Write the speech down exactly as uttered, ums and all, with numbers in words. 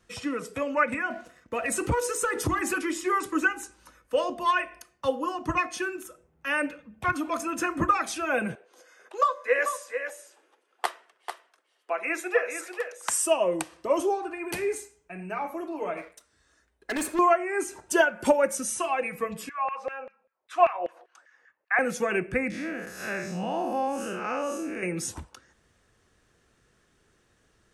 Shearers film right here, but it's supposed to say twentieth Century Shearers presents, followed by a Will Productions and Benjamin Entertainment production. Not this, Not this. But here's the disc. Here's the disc. So, those were all the D V Ds, and now for the Blu-ray. And this Blu-ray is Dead Poets Society from two thousand twelve. And it's rated P G and all games.